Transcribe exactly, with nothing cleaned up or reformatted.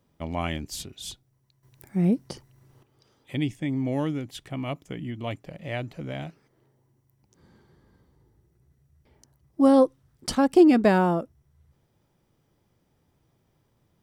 alliances. Right. Anything more that's come up that you'd like to add to that? Well, talking about